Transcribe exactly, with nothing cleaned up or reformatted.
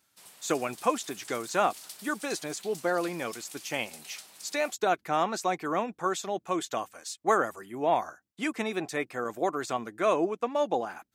So when postage goes up, your business will barely notice the change. Stamps dot com is like your own personal post office, wherever you are. You can even take care of orders on the go with the mobile app.